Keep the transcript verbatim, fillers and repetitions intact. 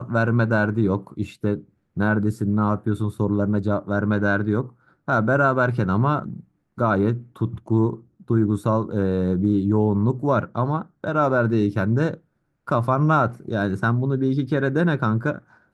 verme derdi yok. İşte neredesin, ne yapıyorsun sorularına cevap verme derdi yok. Ha, beraberken ama gayet tutku, duygusal e, bir yoğunluk var. Ama beraber değilken de kafan rahat. Yani sen bunu bir iki kere dene kanka.